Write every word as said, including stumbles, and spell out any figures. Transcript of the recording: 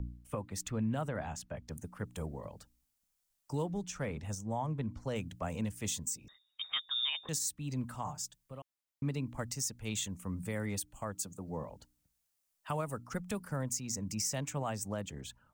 focus to another aspect of the crypto world. Global trade has long been plagued by inefficiencies, not just speed and cost, but also limiting participation from various parts of the world. However, cryptocurrencies and decentralized ledgers